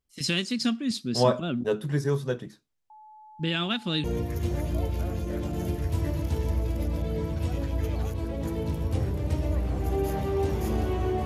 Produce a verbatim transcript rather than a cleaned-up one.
C'est sur Netflix en plus, bah, c'est ouais, incroyable. Il y a toutes les saisons sur Netflix. Mais en vrai, faudrait que...